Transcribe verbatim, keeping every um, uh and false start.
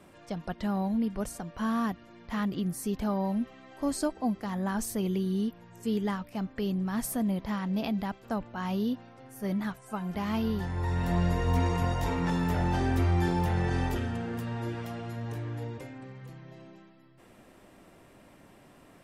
จำปาทองมีบทสัมภาษณ์ทานอินทรีทองโฆษกองค์การลาวเสรีฟรีลาวแคมเปญมาเสนอทานในอันดับต่อไปเสิญหับฟังได้